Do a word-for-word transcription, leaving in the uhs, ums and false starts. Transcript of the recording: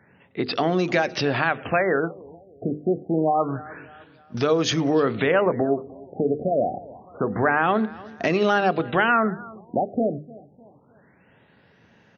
It's only got to have players consisting of those who were available for the playoffs. So Brown, any lineup with Brown, that's him.